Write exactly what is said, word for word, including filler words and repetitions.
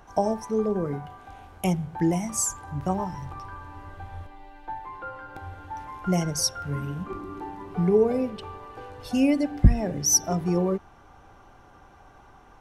of the Lord and bless God. Let us pray. Lord, hear the prayers of your